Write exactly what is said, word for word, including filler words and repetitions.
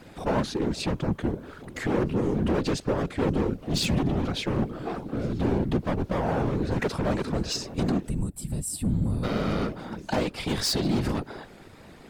France et aussi en tant que Kurde de la diaspora kurde issue de l'immigration euh, de, de par mes parents dans les années quatre-vingts quatre-vingt-dix. Et donc tes motivations euh, à écrire ce livre,